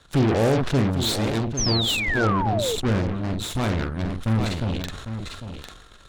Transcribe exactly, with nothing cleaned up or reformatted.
For all things the impulse toward and strength and fire and heat.